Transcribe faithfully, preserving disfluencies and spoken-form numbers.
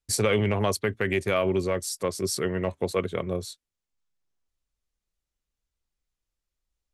Ist da irgendwie noch ein Aspekt bei G T A, wo du sagst, das ist irgendwie noch großartig anders?